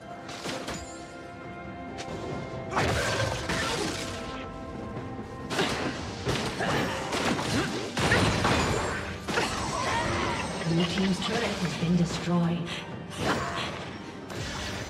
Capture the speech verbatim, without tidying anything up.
Blue team's turret has been destroyed.